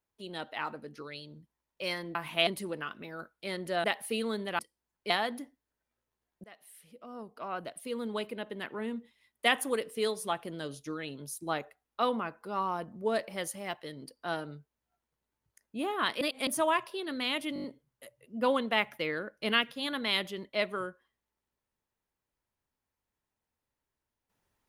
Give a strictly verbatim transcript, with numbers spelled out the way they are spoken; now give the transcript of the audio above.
waking up out of a dream and I had into a nightmare. And uh, that feeling that I had, that, oh God, that feeling waking up in that room, that's what it feels like in those dreams. Like, oh my God, what has happened? Um, yeah. And, and so I can't imagine going back there, and I can't imagine ever